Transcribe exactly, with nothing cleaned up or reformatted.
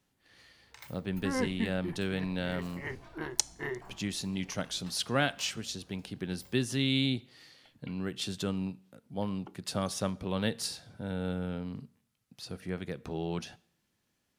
I've been busy um, doing, um, producing new tracks from scratch, which has been keeping us busy. And Rich has done one guitar sample on it. Um, so if you ever get bored,